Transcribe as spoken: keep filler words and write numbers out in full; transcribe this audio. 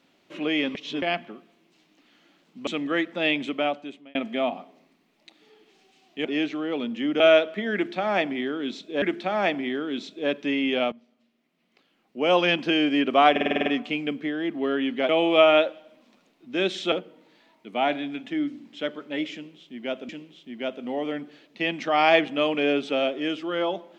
in this chapter, but some great things about this man of God. Israel and Judah. A period of time here is period of time here is at the uh, well into the divided kingdom period, where you've got so uh, this uh, divided into two separate nations. You've got the nations. You've got the northern ten tribes known as uh, Israel,